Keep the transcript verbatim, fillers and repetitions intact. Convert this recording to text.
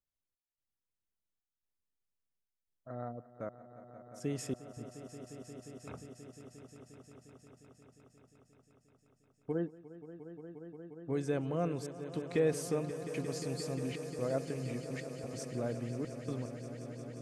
Ah, tá. Sim, sim. Pois, pois é, mano, se tu quer sanduíche, tipo assim, um sanduíche, eu já atendi, que lá é bem gostoso, mano.